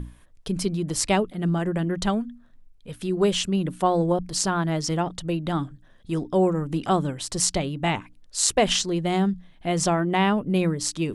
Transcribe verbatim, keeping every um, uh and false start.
continued the scout in a muttered undertone. "If you wish me to follow up the sign as it ought to be done, you'll order the others to stay back, 'specially them as are now nearest you."